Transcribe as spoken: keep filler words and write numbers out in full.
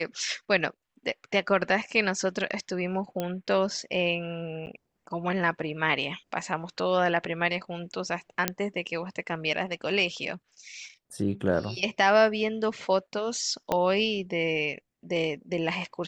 Bueno, ¿te, te acordás que nosotros estuvimos juntos en, como en la primaria? Pasamos toda la primaria juntos hasta antes de que vos te cambiaras de colegio. Sí, claro. Y estaba viendo fotos hoy de, de, de las excursiones